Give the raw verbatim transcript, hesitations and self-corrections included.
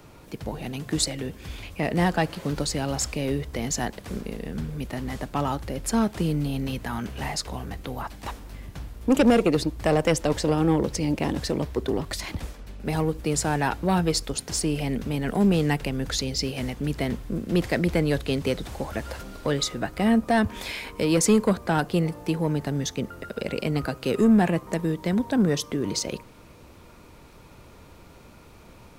pohjainen kysely. Ja nämä kaikki, kun tosiaan laskee yhteensä, mitä näitä palautteita saatiin, niin niitä on lähes kolme tuhatta. Mikä merkitys tällä testauksella on ollut siihen käännöksen lopputulokseen? Me haluttiin saada vahvistusta siihen meidän omiin näkemyksiin siihen, että miten, mitkä, miten jotkin tietyt kohdat olisi hyvä kääntää. Ja siinä kohtaa kiinnitettiin huomiota myöskin ennen kaikkea ymmärrettävyyteen, mutta myös tyyliseikkoihin.